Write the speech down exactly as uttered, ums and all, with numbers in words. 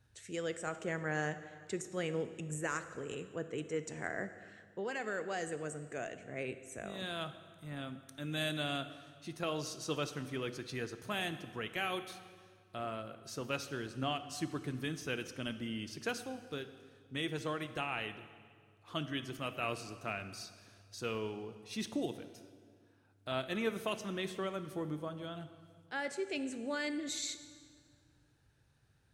Felix off camera to explain exactly what they did to her. But whatever it was, it wasn't good, right? So yeah, yeah. And then uh, she tells Sylvester and Felix that she has a plan to break out. Uh, Sylvester is not super convinced that it's going to be successful, but Maeve has already died hundreds, if not thousands of times. So she's cool with it. Uh, any other thoughts on the Maeve storyline before we move on, Joanna? Uh, two things. One... Sh-